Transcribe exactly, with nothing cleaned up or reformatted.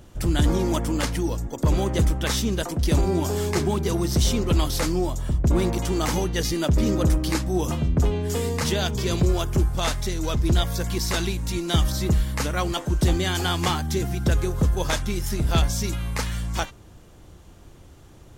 Tunanyimwa tunajua, kwa pamoja tutashinda tukiamua. Umoja uwezi shindwa na wasanua, wengi tuna hoja zinapingwa tukiibua. Jaa kiamua tupate, wa binafsi kisaliti nafsi, dharau na kutemeana mate, vitageuka kwa hadithi hasi.